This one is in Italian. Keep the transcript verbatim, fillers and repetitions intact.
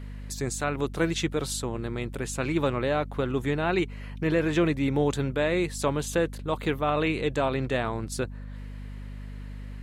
salvo tredici persone mentre salivano le acque alluvionali nelle regioni di Moreton Bay, Somerset, Lockyer Valley e Darling Downs.